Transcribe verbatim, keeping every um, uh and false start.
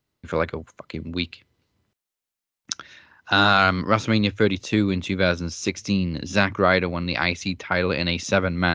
for like a fucking week. Um, WrestleMania thirty-two in two thousand sixteen, Zack Ryder won the I C title in a seven-man